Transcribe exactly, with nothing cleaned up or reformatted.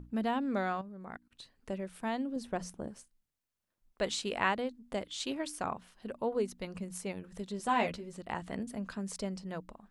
Madame Merle remarked that her friend was restless, but she added that she herself had always been consumed with a desire to visit Athens and Constantinople.